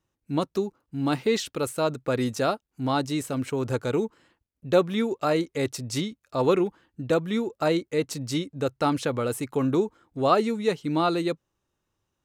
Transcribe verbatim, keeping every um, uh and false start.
ಮತ್ತು ಮಹೇಶ್ ಪ್ರಸಾದ್ ಪರಿಜಾ, ಮಾಜಿ ಸಂಶೋಧಕರು, ಡಬ್ಲ್ಯೂಐಎಚ್ಜಿ ಅವರು ಡಬ್ಲ್ಯೂಐಎಚ್ಜಿ ದತ್ತಾಂಶ ಬಳಸಿಕೊಂಡು ವಾಯುವ್ಯ ಹಿಮಾಲಯ